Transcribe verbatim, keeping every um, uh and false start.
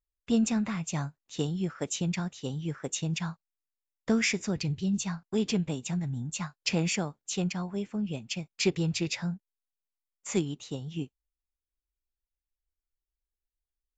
边将大将田豫和千招，田豫和千招都是坐镇边疆、威震北疆的名将，陈寿、千招威风远震，治边之称次于田豫。